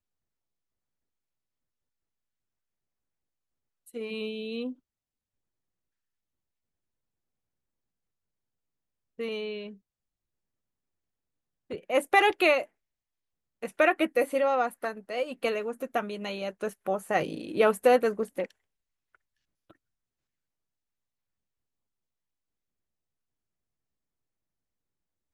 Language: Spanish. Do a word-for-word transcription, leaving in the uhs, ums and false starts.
Sí, sí, sí. Espero que, espero que te sirva bastante y que le guste también ahí a tu esposa y, y a ustedes les guste.